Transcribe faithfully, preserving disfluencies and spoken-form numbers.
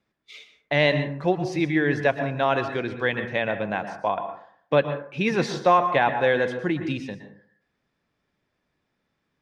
And Colton Sceviour is definitely not as good as Brandon Tanev in that spot. But he's a stopgap there that's pretty decent.